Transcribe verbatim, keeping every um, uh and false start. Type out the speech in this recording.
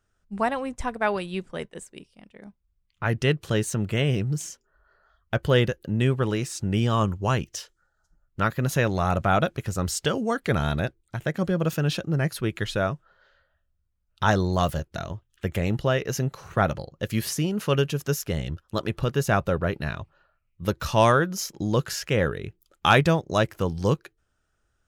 Why don't we talk about what you played this week, Andrew? I did play some games. I played new release Neon White. Not going to say a lot about it because I'm still working on it. I think I'll be able to finish it in the next week or so. I love it, though. The gameplay is incredible. If you've seen footage of this game, let me put this out there right now. The cards look scary. I don't like the look